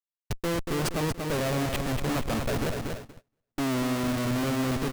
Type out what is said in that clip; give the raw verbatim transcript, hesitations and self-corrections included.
Estamos pegando mucho tiempo en la pantalla y normalmente